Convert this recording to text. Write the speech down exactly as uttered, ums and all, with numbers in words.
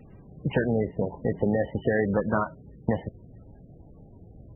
certainly it's a, it's a necessary but not necessary